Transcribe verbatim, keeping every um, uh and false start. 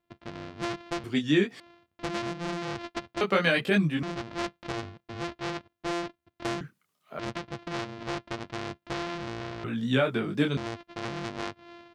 février, top américaine du l'I A de, de